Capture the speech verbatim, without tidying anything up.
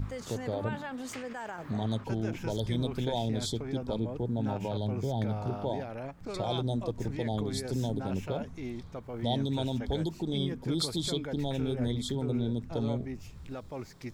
Uważam, że sobie da radę. మనకు బలహీనతలో ఆయన శక్తి పరిపూర్ణం అవ్వాలంటే ఆయన కృప చాలినంత కృపను ఆయన ఇస్తున్నాడు కనుక దాన్ని మనం పొందుకుని క్రీస్తు శక్తి మన మీద నిలిచి ఉన్న నిమిత్తము